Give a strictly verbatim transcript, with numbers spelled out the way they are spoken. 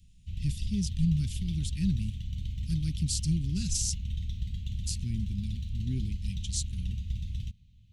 If he has been my father's enemy, I like him still less, exclaimed the now really anxious girl.